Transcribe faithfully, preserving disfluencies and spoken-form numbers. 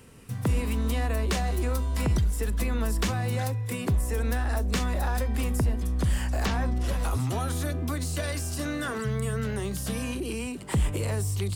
Ты Венера, я Юпитер, ты Москва, я Питер, на одной орбите. А, а может быть счастье нам не найти, если